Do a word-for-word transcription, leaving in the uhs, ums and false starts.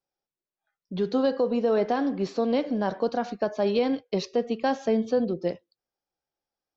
Youtubeko bideoetan gizonek narkotrafikatzaileen estetika zaintzen dute.